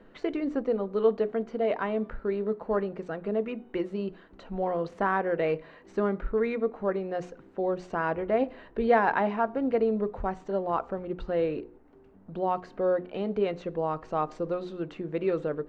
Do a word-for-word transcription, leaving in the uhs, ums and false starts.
actually doing something a little different today. I am pre-recording because I'm going to be busy tomorrow, Saturday, so I'm pre-recording this for Saturday. But yeah, I have been getting requested a lot for me to play Bloxburg and Dance Your Blocks Off, so those are the two videos I've recorded.